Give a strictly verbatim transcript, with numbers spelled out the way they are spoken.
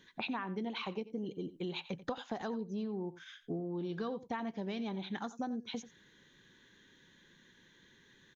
احنا عندنا الحاجات ال ال الح التحفة أوي دي و والجو بتاعنا كمان، يعني إحنا أصلًا تحس